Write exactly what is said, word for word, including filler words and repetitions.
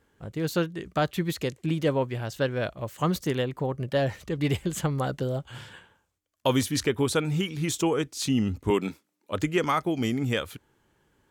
Og det er jo så bare typisk, at lige der, hvor vi har svært ved at fremstille alle kortene, der, der bliver det alt sammen meget bedre. Og hvis vi skal gå sådan en helt historieteam på den, og det giver meget god mening her,